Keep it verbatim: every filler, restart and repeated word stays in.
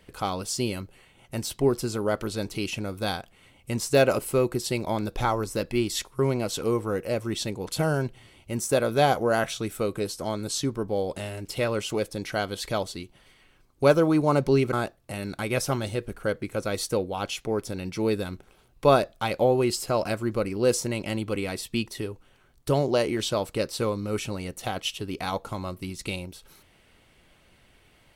the Coliseum, and sports is a representation of that. Instead of focusing on the powers that be screwing us over at every single turn, instead of that, we're actually focused on the Super Bowl and Taylor Swift and Travis Kelce. Whether we want to believe it or not, and I guess I'm a hypocrite because I still watch sports and enjoy them, but I always tell everybody listening, anybody I speak to, don't let yourself get so emotionally attached to the outcome of these games.